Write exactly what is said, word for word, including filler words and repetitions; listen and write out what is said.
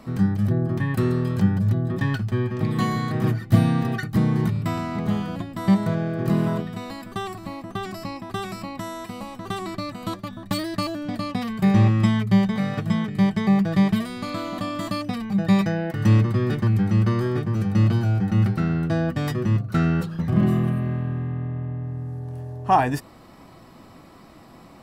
Hi, this